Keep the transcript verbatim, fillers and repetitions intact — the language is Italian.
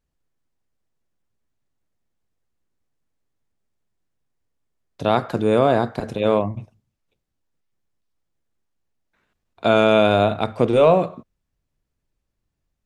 Tra acca due o e acca tre o. Eh, acqua due o